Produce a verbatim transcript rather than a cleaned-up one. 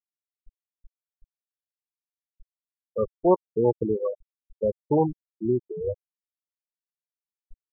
Расход топлива, Газпром нефть.